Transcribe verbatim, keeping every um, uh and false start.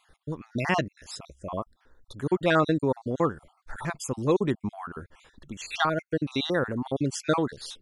What madness, I thought, to go down into a mortar, perhaps a loaded mortar, to be shot up into the air at a moment's notice.